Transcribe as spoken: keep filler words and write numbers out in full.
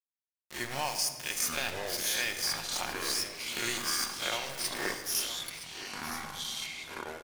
We must extend faith sometimes, please.